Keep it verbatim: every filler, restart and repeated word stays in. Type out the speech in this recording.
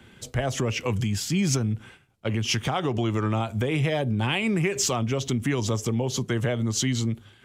pass rush of the season against Chicago, believe it or not. They had nine hits on Justin Fields. That's the most that they've had in the season